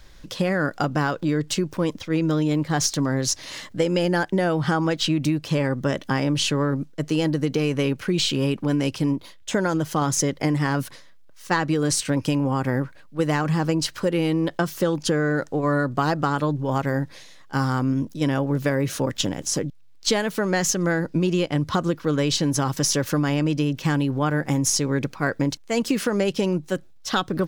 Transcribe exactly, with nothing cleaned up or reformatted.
care about your two point three million customers. They may not know how much you do care, but I am sure at the end of the day, they appreciate when they can turn on the faucet and have fabulous drinking water without having to put in a filter or buy bottled water. Um, you know, we're very fortunate. So Jennifer Messimer, Media and Public Relations Officer for Miami-Dade County Water and Sewer Department. Thank you for making the topic of